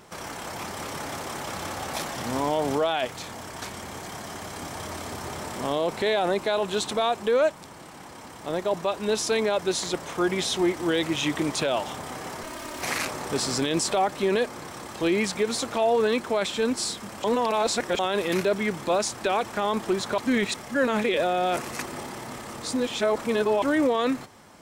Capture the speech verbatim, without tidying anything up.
All right. Okay, I think that'll just about do it. I think I'll button this thing up. This is a pretty sweet rig, as you can tell. This is an in-stock unit. Please give us a call with any questions. On us on N W bus dot com. Please call uh, three one